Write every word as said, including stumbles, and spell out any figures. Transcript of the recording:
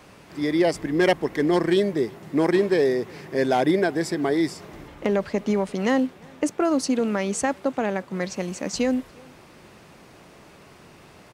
Artillerías primera porque no rinde, no rinde eh, la harina de ese maíz. El objetivo final es producir un maíz apto para la comercialización